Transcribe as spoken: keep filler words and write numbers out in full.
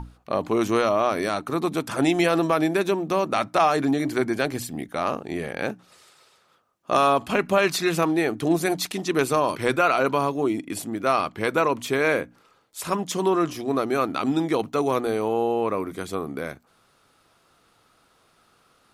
아, 보여줘야, 야, 그래도 저 담임이 하는 말인데 좀 더 낫다, 이런 얘기 들어야 되지 않겠습니까? 예. 아, 팔팔칠삼 님, 동생 치킨집에서 배달 알바하고 이, 있습니다. 배달 업체에 삼천 원을 주고 나면 남는 게 없다고 하네요. 라고 이렇게 하셨는데.